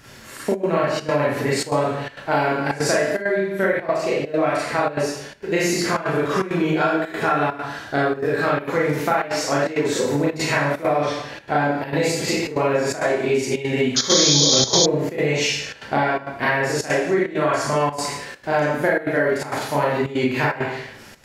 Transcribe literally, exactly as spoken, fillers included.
four ninety-nine for this one. Um, as I say, very, very hard to get in the lighter colours, but this is kind of a creamy oak colour uh, with a kind of cream face, ideal sort of winter camouflage. Um, and this particular one, as I say, is in the cream and corn finish. Um, and as I say, really nice mask, um, very, very tough to find in the U K.